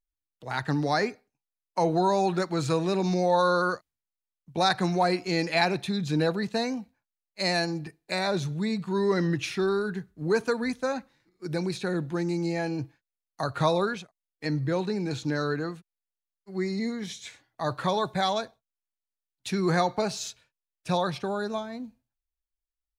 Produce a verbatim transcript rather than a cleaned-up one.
black and white, a world that was a little more black and white in attitudes and everything. And as we grew and matured with Aretha, then we started bringing in our colors and building this narrative. We used our color palette to help us tell our storyline.